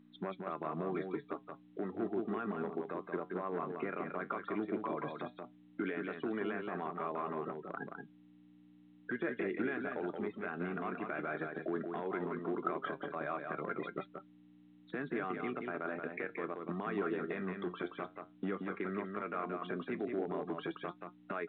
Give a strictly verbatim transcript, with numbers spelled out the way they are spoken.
Vastaavaa mullistusta, kun huhut maailmanlopulta ottivat vallan kerran tai kaksi lukukaudessa, yleensä suunnilleen samaa kaavaa noudattaen. Kyse ei yleensä ollut mistään niin arkipäiväisestä kuin auringon purkauksesta tai asteroidista. Sen sijaan iltapäivälehdet kertoivat Maijojen ennustuksesta, jossakin Nostradamuksen sivuhuomautuksessa tai